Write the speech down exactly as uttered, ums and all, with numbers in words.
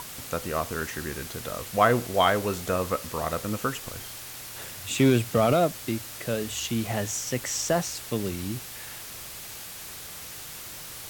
that the author attributed to Dove? Why why was Dove brought up in the first place? She was brought up because she has successfully